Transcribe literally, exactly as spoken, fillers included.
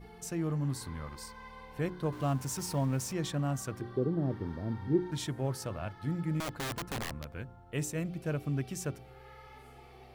ise yorumunu sunuyoruz. Fed toplantısı sonrası yaşanan satıkların ardından yurt dışı borsalar dün günü yukarıda tamamladı. S and P tarafındaki satık